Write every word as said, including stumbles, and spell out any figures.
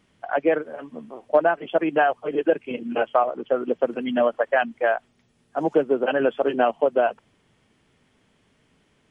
ئەگەر قۆناغی شەڕی ناوخۆی لێ دەرکەین لە سەردەمی نەوەسەکان کە هەموو کەس دەزانێت لە شەڕی ناوخۆدا